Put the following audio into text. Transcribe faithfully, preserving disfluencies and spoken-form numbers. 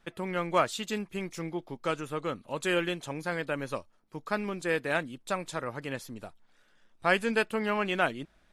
대통령과 시진핑 중국 국가주석은 어제 열린 정상회담에서 북한 문제에 대한 입장차를 확인했습니다. 바이든 대통령은 이날